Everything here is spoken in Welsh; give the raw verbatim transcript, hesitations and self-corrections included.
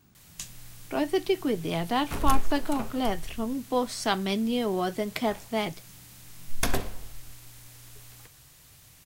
Roedd y digwyddiad ar ffordd y gogledd rhwng bws a menywod yn cerdded.